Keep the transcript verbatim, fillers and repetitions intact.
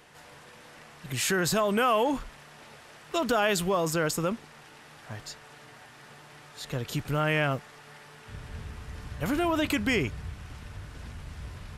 You can sure as hell know. They'll die as well as the rest of them. Right. Just gotta keep an eye out. Never know where they could be.